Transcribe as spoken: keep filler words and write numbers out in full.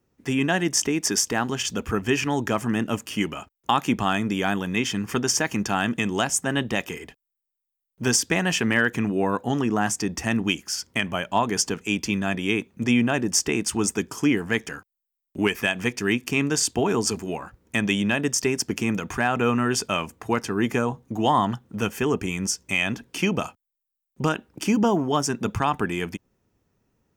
The United States established the Provisional Government of Cuba, occupying the island nation for the second time in less than a decade. The Spanish-American War only lasted ten weeks, and by August of eighteen ninety-eight, the United States was the clear victor. With that victory came the spoils of war, and the United States became the proud owners of Puerto Rico, Guam, the Philippines, and Cuba. But Cuba wasn't the property of the